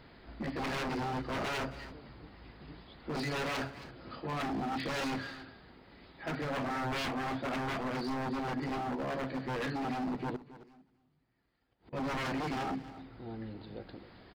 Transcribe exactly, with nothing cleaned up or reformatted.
مثل هذه اللقاءات وزيارات إخوان ومشايخ حفظهم الله ونفع الله عز وجل بهم وبارك في علمهم وجهدهم وذراريهم.